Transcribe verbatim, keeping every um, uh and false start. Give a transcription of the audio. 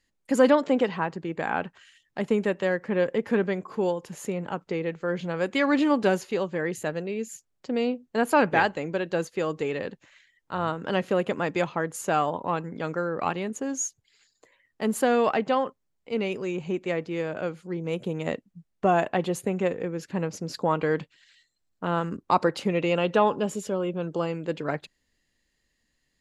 because I don't think it had to be bad. I think that there could have it could have been cool to see an updated version of it. The original does feel very seventies to me, and that's not a bad yeah. thing, but it does feel dated. Um, and I feel like it might be a hard sell on younger audiences. And so I don't innately hate the idea of remaking it, but I just think it, it was kind of some squandered um, opportunity. And I don't necessarily even blame the director.